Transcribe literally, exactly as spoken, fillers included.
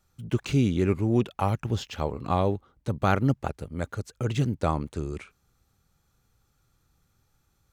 دُکھی ییٚلہ روٗد آٹوہس چھاونہٕ آو تہٕ برنہٕ پتہٕ مےٚ کھٔژ أڈجن تام تۭر۔